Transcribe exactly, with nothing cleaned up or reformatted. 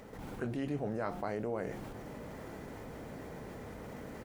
เป็นที่ที่ผมอยากไปด้วย